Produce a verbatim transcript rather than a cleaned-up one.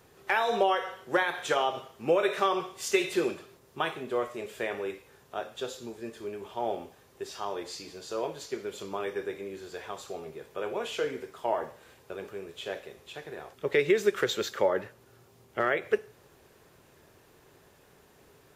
Al-Mart rap job. More to come. Stay tuned. Mike and Dorothy and family uh, just moved into a new home this holiday season, so I'm just giving them some money that they can use as a housewarming gift. But I want to show you the card that I'm putting the check in. Check it out. Okay, here's the Christmas card. All right, but